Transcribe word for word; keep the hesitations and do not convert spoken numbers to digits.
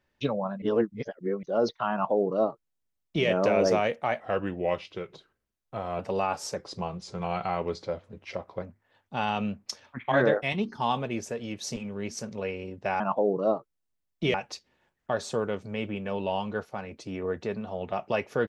original one, and Hillary really does kind of hold up. Yeah, it does. Like, I, I I rewatched it uh, the last six months, and I, I was definitely chuckling. Um, sure. Are there any comedies that you've seen recently that kind of hold up? Yet are sort of maybe no longer funny to you or didn't hold up? Like, for